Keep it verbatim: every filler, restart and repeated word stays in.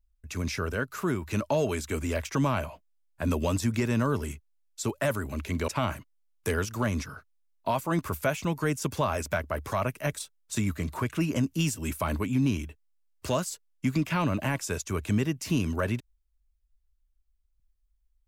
to ensure their crew can always go the extra mile, and the ones who get in early so everyone can go time. There's Grainger, offering professional-grade supplies backed by Product X so you can quickly and easily find what you need. Plus, you can count on access to a committed team ready to